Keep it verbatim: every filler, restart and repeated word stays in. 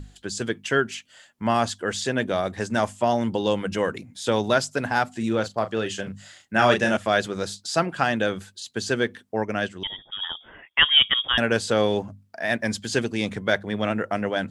specific church, mosque, or synagogue has now fallen below majority. So less than half the U S population now identifies with a, some kind of specific organized religion. Canada, so and, and specifically in Quebec, and we went under underwent